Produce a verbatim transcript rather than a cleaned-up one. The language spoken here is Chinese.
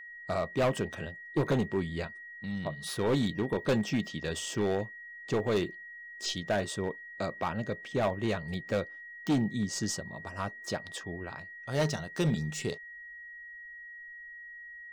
呃标准可能又跟你不一样，嗯、哦，所以如果更具体的说，就会期待说，呃，把那个漂亮，你的定义是什么，把它讲出来，而且讲得更明确。